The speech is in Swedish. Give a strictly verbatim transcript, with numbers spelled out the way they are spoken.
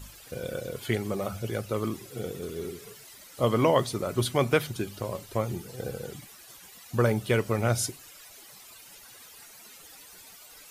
eh, filmerna rent över, eh, överlag så där, då ska man definitivt ta, ta en eh, blänkare på den här